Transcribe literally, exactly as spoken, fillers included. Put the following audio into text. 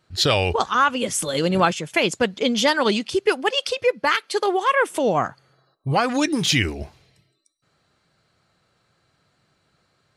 So, well, obviously when you wash your face, but in general, you keep it. What do you keep your back to the water for? Why wouldn't you?